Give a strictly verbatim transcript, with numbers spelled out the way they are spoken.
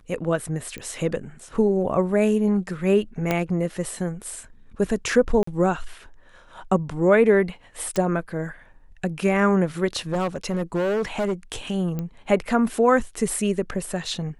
It was Mistress Hibbins, who, arrayed in great magnificence, with a triple ruff, a broidered stomacher, a gown of rich velvet, and a gold-headed cane, had come forth to see the procession.